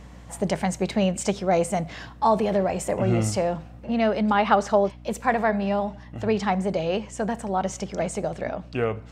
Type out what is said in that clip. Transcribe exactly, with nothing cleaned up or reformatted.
It's the difference between sticky rice and all the other rice that we're mm-hmm. used to. You know, in my household, it's part of our meal three times a day, so that's a lot of sticky rice to go through. Yeah.